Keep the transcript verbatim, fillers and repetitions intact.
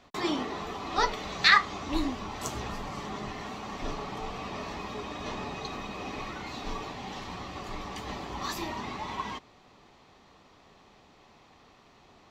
Look at me.